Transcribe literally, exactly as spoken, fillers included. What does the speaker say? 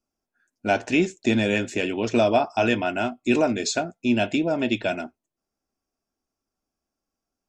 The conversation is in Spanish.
La actriz tiene herencia yugoslava, alemana, irlandesa y nativa americana.